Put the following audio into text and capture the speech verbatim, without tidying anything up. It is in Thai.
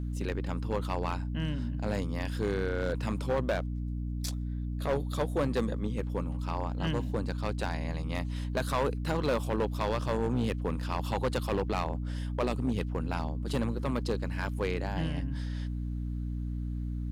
สิเลยไปทำโทษเขาวะ อ, อะไรอย่างเงี้ยคือทำโทษแบบเขาเขาควรจะแบบมีเหตุผลของเขาอ่ะเราก็ควรจะเข้าใจอะไรเงี้ยแล้วเขาถ้าเราเคารพเขาว่าเขามีเหตุผลเขาเขาก็จะเคารพเราว่าเราก็มีเหตุผลเราเพราะฉะนั้นมันก็ต้องมาเจอกันฮาล์ฟเวย์ได้